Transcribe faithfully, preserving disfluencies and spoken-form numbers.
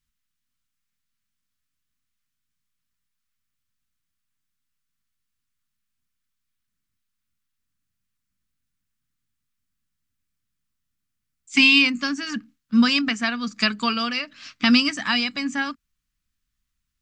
Sí, entonces voy a empezar a buscar colores. También es, había pensado